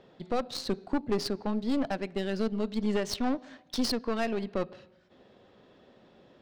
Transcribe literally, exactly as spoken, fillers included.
Le hip-hop se couple et se combine avec des réseaux de mobilisation qui se corrèlent au hip-hop.